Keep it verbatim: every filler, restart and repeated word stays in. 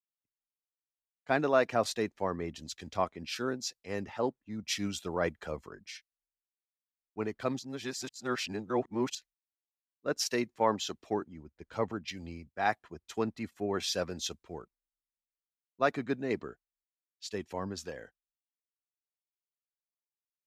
Kind of like how State Farm agents can talk insurance and help you choose the right coverage. When it comes to the moves, let State Farm support you with the coverage you need, backed with twenty-four seven support. Like a good neighbor, State Farm is there.